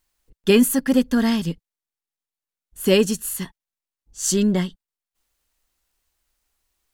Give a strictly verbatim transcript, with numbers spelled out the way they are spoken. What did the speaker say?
原則で捉える。誠実さ、信頼。